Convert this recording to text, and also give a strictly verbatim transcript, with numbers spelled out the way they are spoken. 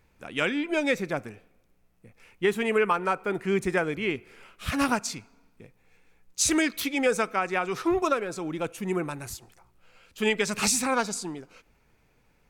열 명의 제자들, 예수님을 만났던 그 제자들이 하나같이 침을 튀기면서까지 아주 흥분하면서 우리가 주님을 만났습니다. 주님께서 다시 살아나셨습니다.